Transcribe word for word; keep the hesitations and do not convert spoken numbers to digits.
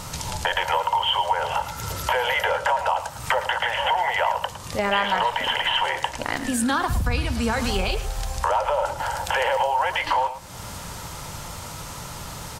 It did not go so well. Their leader, Kandan, practically threw me out. He's not easily swayed. He's not afraid of the R D A? Rather, they have already gone...